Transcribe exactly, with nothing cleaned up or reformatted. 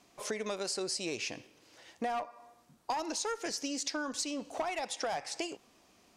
freedom of association. Now, on the surface, these terms seem quite abstract. State